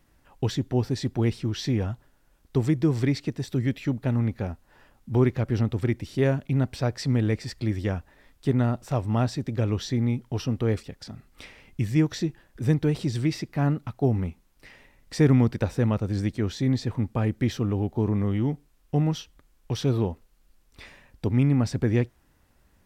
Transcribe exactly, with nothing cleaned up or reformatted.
Ως υπόθεση που έχει ουσία, το βίντεο βρίσκεται στο YouTube κανονικά. Μπορεί κάποιος να το βρει τυχαία ή να ψάξει με λέξεις κλειδιά και να θαυμάσει την καλοσύνη όσων το έφτιαξαν. Η δίωξη δεν το έχει σβήσει καν ακόμη. Ξέρουμε ότι τα θέματα της δικαιοσύνης έχουν πάει πίσω λόγω κορονοϊού, όμως ως εδώ. Το μήνυμα σε παιδιά